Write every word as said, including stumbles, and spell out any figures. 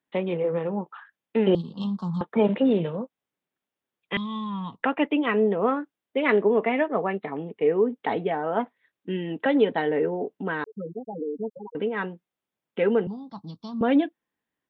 Trang dữ liệu rồi, đúng hông? Thì Ừm, em còn học học thêm cái gì nữa? À, có cái tiếng Anh nữa, tiếng Anh cũng là cái rất là quan trọng, kiểu, tại giờ á, ừm, có nhiều tài liệu mà thường cái tài liệu nó sẽ bằng tiếng Anh, kiểu, mình Muốn cập nhật cái mới nhất.